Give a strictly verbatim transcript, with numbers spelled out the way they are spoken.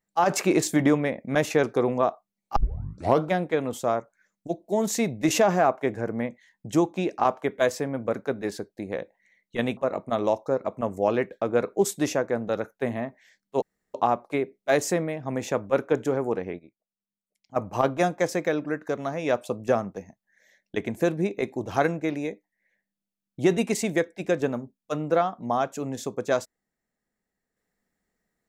आज की इस वीडियो में मैं शेयर करूंगा भाग्यांक के अनुसार वो कौन सी दिशा है आपके घर में जो कि आपके पैसे में बरकत दे सकती है। यानी पर अपना लॉकर, अपना वॉलेट अगर उस दिशा के अंदर रखते हैं तो आपके पैसे में हमेशा बरकत जो है वो रहेगी। अब भाग्यांक कैसे कैलकुलेट करना है ये आप सब जानते हैं, लेकिन फिर भी एक उदाहरण के लिए, यदि किसी व्यक्ति का जन्म पंद्रह मार्च उन्नीस सौ पचास